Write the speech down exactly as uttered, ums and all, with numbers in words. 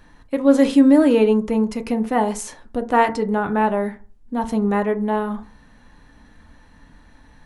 It was a humiliating thing to confess, but that did not matter. Nothing mattered now.